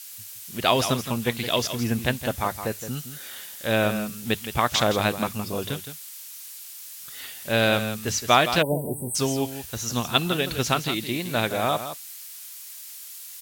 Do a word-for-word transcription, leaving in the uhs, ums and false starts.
mit Ausnahme von wirklich ausgewiesenen Pendlerparkplätzen, ähm, mit Parkscheibe halt machen sollte. Ähm, des Weiteren ist es so, dass es noch andere interessante Ideen da gab.